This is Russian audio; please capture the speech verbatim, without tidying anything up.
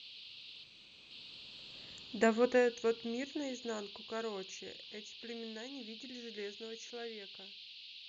Да вот этот вот мир наизнанку, короче, эти племена не видели железного человека.